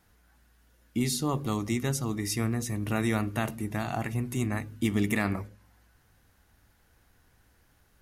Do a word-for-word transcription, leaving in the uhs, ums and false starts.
Hizo aplaudidas audiciones en Radio Antártida Argentina y Belgrano.